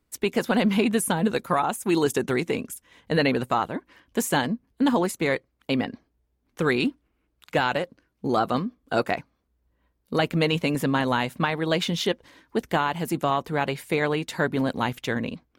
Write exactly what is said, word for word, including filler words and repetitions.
It's because when I made the sign of the cross, we listed three things. In the name of the Father, the Son, and the Holy Spirit. Amen. Three. Got it. Love them. Okay. Like many things in my life, my relationship with God has evolved throughout a fairly turbulent life journey.